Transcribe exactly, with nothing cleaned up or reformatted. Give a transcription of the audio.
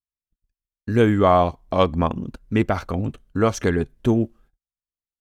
l'E U R augmente. Mais par contre, lorsque le taux